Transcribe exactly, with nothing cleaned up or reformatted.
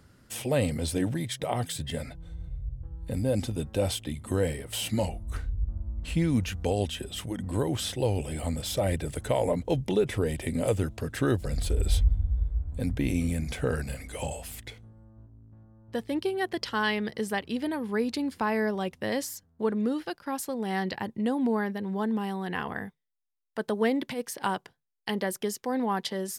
flame as they reached oxygen, and then to the dusty gray of smoke. Huge bulges would grow slowly on the side of the column, obliterating other protuberances, and being in turn engulfed. The thinking at the time is that even a raging fire like this would move across the land at no more than one mile an hour. But the wind picks up, and as Gisborne watches,